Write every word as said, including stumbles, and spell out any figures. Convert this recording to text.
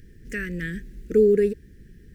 การนะรู้หรือ